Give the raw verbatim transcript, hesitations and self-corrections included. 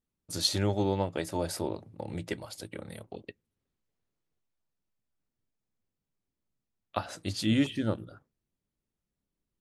死ぬほどなんか忙しそうなのを見てましたけどね、横で。あ、一応優秀なんだ。